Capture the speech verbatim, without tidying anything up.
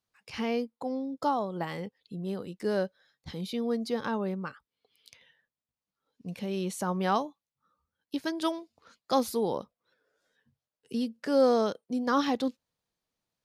打开公告栏，里面有一个腾讯问卷二维码，你可以扫描一分钟，告诉我一个你脑海中